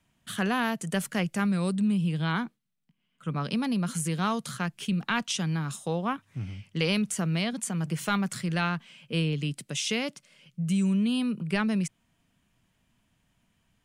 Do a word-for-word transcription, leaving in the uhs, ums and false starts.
חל"ת דווקא הייתה מאוד מהירה, כלומר, אם אני מחזירה אותך כמעט שנה אחורה, mm-hmm. לאמצע מרץ, המגפה מתחילה אה, להתפשט, דיונים גם במשרד,